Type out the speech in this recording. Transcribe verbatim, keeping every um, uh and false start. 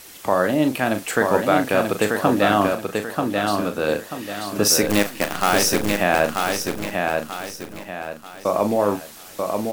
part and kind of trickled back up, but they've come down. But they've come down to the the significant highs that we had. Highs that we had. A more a more.